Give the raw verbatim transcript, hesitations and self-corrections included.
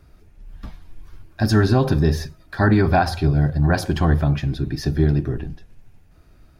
As a result of this, cardiovascular and respiratory functions would be severely burdened.